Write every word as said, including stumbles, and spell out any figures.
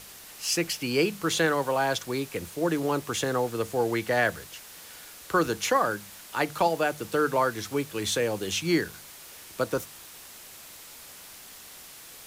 sixty-eight percent over last week and forty-one percent over the four-week average. Per the chart, I'd call that the third largest weekly sale this year. But the